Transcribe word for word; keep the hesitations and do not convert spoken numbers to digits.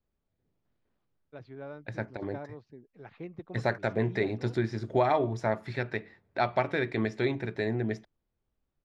La ciudad antes, los Exactamente. carros, eh, la gente, cómo se Exactamente. Y vestía, entonces tú ¿no? dices, wow, o sea, fíjate, aparte de que me estoy entreteniendo y me